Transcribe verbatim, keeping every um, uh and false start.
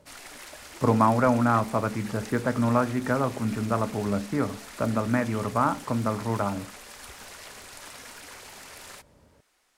Promoure una alfabetització tecnològica del conjunt de la població, tant del medi urbà com del rural.